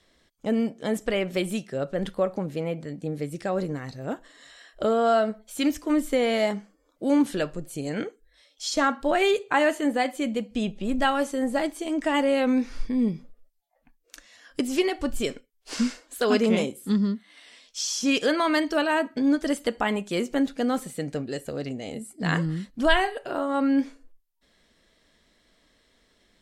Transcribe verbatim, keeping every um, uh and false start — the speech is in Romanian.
în, înspre vezică, pentru că oricum vine din vezica urinară, uh, simți cum se umflă puțin și apoi ai o senzație de pipi, dar o senzație în care hmm, îți vine puțin să urinezi. Okay. Mm-hmm. Și în momentul ăla nu trebuie să te panichezi pentru că nu o să se întâmple să urinezi, da? Mm-hmm. Doar um,